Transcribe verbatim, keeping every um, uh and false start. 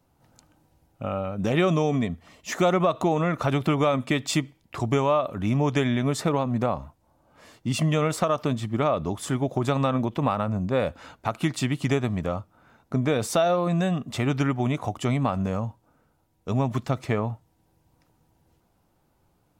어, 내려놓음님, 휴가를 받고 오늘 가족들과 함께 집 도배와 리모델링을 새로 합니다. 이십 년을 살았던 집이라 녹슬고 고장나는 것도 많았는데 바뀔 집이 기대됩니다. 근데 쌓여있는 재료들을 보니 걱정이 많네요. 응원 부탁해요.